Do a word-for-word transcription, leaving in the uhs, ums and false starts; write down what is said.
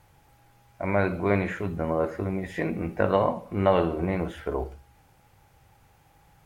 Ama deg wayen icudden ɣer tulmisin n talɣa neɣ lebni n usefru.